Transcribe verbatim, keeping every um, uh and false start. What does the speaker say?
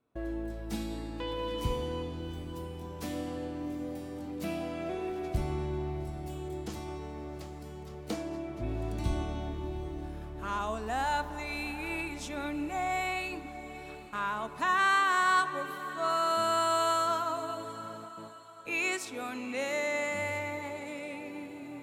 How lovely is your name, how powerful is your name.